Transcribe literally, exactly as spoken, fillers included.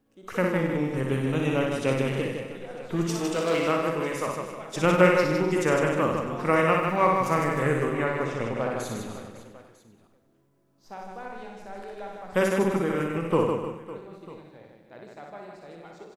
크렘린 대변인은 이날 기자들에게 두 지도자가 이날을 통해서 지난달 중국이 제안했던 우크라이나 평화 구상에 대해 논의할 것이라고 밝혔습니다. 페스코프 대변인은 또